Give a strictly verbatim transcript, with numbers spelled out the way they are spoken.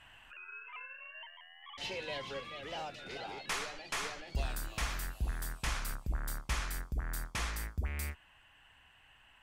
Kill every blood clot.